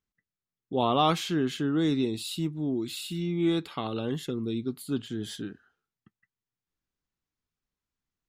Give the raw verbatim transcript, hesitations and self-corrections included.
瓦拉市是瑞典西部西约塔兰省的一个自治市。